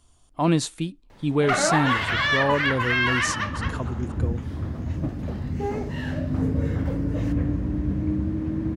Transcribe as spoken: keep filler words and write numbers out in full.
On his feet, he wears sandals with broad leather lacings covered with gold.